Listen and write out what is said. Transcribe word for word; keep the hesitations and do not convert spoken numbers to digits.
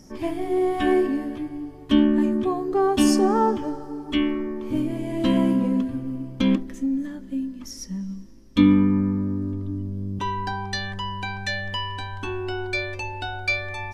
Hey you, I won't go solo. Hey you, cause I'm loving you so.